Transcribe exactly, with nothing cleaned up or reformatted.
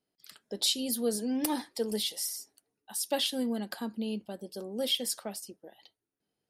The cheese was mwah, delicious, especially when accompanied by the delicious crusty bread.